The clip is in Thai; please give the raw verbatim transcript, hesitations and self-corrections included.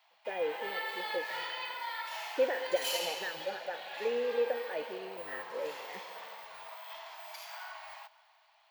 ใจที่ที่สุดที่แบบอยากจะแนะนำว่าแบบรีรีต้องไปที่นี่นะตัวเองนะ